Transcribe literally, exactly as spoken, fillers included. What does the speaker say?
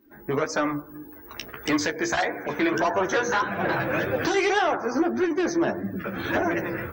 You got some insecticide for killing cockroaches? Take it out. It's not drink this, man.